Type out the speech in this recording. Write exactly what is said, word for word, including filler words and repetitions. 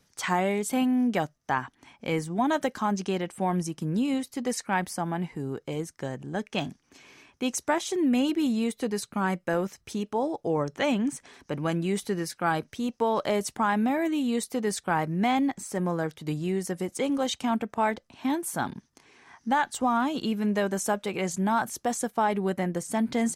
잘생겼다 is one of the conjugated forms you can use to describe someone who is good looking. The expression may be used to describe both people or things, but when used to describe people, it's primarily used to describe men, similar to the use of its English counterpart, handsome. That's why, even though the subject is not specified within the sentence,